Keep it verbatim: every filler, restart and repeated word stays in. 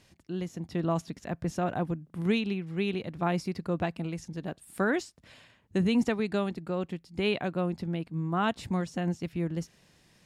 listened to last week's episode, I would really, really advise you to go back and listen to that first. The things that we're going to go to today are going to make much more sense if you're listening